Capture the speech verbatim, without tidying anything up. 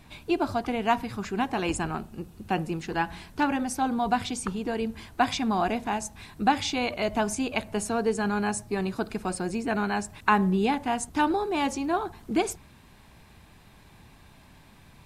این به خاطر رفع خشونت علیه زنان تنظیم شده. طور مثال ما بخش صحی داریم، بخش معارف است، بخش توسعه اقتصاد زنان است، یعنی خودکفاسازی زنان است، امنیت است. تمام از اینا دست